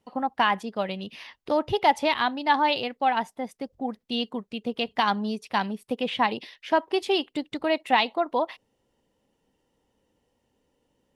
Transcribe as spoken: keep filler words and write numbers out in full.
কখনো কাজই করেনি। তো ঠিক আছে, আমি না হয় এরপর আস্তে, আস্তে কুর্তি, কুর্তি থেকে কামিজ, কামিজ থেকে শাড়ি সবকিছুই একটু, একটু করে ট্রাই করব।